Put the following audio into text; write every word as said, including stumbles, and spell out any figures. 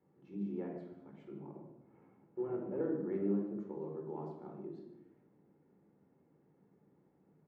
G G X reflection model. We want a better granular control over gloss values.